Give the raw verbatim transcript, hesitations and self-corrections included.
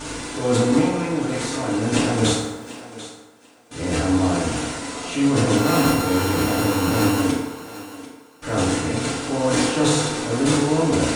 There was a mingling of excitement and in her mind. She would have run away with her proudly, for it's just a little longer.